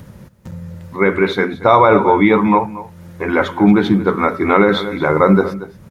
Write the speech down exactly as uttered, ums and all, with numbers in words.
Representaba el gobierno en las cumbres internacionales y las grandes